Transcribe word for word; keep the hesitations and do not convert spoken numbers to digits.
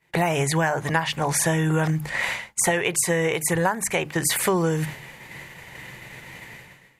play as well at the National. So um, so it's a it's a landscape that's full of